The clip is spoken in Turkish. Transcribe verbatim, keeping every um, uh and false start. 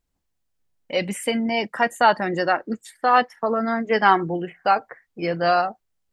E, biz seninle kaç saat önceden, üç saat falan önceden buluşsak ya da